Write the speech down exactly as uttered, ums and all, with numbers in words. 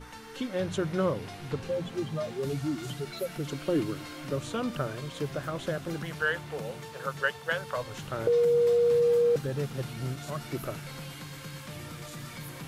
She answered no. The place was not really used except as a playroom, though sometimes, if the house happened to be very full, in her great-grandfather's time, that it had been occupied.